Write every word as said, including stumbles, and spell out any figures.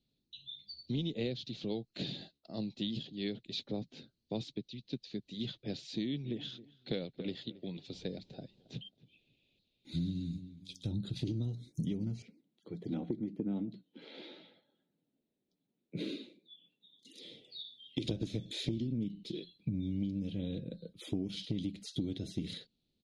Meine erste Frage an dich, Jörg, ist gerade, was bedeutet für dich persönlich körperliche Unversehrtheit? Hm, danke vielmals, Jonas. Guten Abend miteinander. Ich glaube, es hat viel mit meiner Vorstellung zu tun, dass ich